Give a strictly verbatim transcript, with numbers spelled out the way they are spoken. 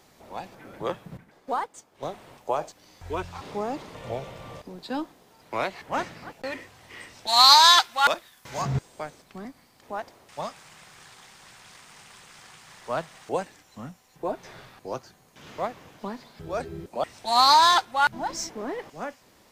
What? What? What? What? What? What? What? What? 뭐죠? What? What? Dude. What? What? What? What? What? What? What? What? What? What? What? What? What? What? What? What? What? What? What? What? What?